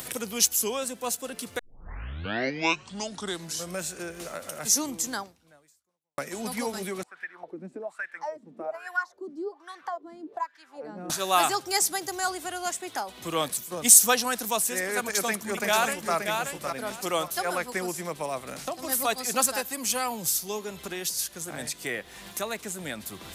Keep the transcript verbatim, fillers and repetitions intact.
para duas pessoas, eu posso pôr aqui... Não é que não queremos. Mas, uh, juntos, que... não. não. O não Diogo, o Diogo teria uma coisa, eu não sei, tenho que consultar. Eu acho que o Diogo não está bem para aqui virando. Mas ele conhece bem também a Oliveira do Hospital. Pronto, pronto. Isso vejam entre vocês, é, é uma questão tenho, de comunicar. Eu tenho que consultar, consultar. Pronto. Pronto. Então, ela é que tem a última palavra. Então, perfeito. Nós até temos já um slogan para estes casamentos, é. que é telecasamento.